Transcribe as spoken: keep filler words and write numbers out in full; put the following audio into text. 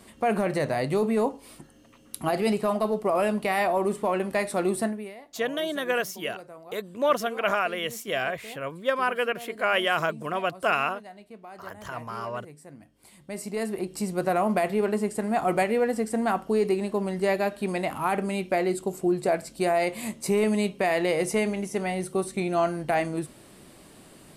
पर घर जाता है। जो भी हो, आज मैं दिखाऊंगा वो प्रॉब्लम क्या है और उस प्रॉब्लम का एक सॉल्यूशन भी है। चेन्नई नगरस्य एग्मोर संग्रहालयस्य श्रव्यमार्गदर्शिकायाः गुणवत्ता अधमावर्त। मैं सीरियस एक चीज़ बता रहा हूँ बैटरी वाले सेक्शन में, और बैटरी वाले सेक्शन में आपको ये देखने को मिल जाएगा कि मैंने आठ मिनट पहले इसको फुल चार्ज किया है, छः मिनट पहले छः मिनट से मैं इसको स्क्रीन ऑन टाइम यूज़